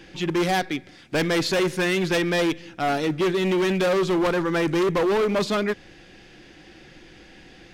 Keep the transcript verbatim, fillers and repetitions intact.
you to be happy. They may say things, they may uh, give innuendos or whatever it may be, but what we must understand